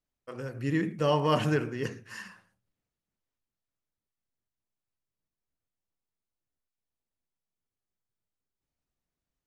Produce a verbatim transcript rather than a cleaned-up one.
Biri daha vardır diye.